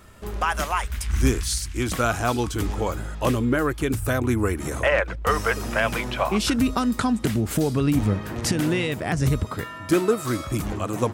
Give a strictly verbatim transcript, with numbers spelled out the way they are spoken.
by the light. This is the Hamilton Corner on American Family Radio and Urban Family Talk. It should be uncomfortable for a believer to live as a hypocrite. Delivering people out of the